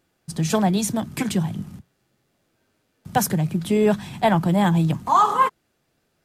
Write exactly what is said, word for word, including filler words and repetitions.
de journalisme culturel. Parce que la culture, elle en connaît un rayon.